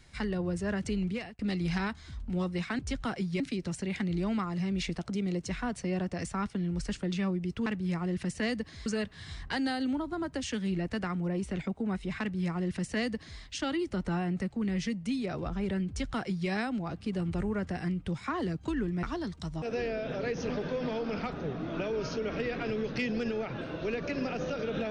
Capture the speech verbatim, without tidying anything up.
حل وزارة بأكملها، موضحا انتقائيا في تصريح اليوم على هامش تقديم الاتحاد سيارة إسعاف للمستشفى الجهوي بطول حربه على الفساد أن المنظمة الشغيلة تدعم رئيس الحكومة في حربه على الفساد، شريطة أن تكون جدية وغير انتقائية، مؤكدا ضرورة أن تحال كل المال على القضاء. هذا رئيس الحكومة هو من حقه له الصلاحية أنه يقيل منه واحد، ولكن ما أستغرب له